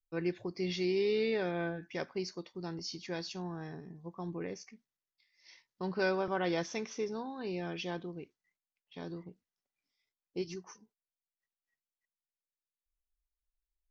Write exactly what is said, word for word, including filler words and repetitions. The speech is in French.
les protéger, euh, puis après ils se retrouvent dans des situations euh, rocambolesques. Donc euh, ouais voilà, il y a cinq saisons et euh, j'ai adoré, j'ai adoré. Et du coup,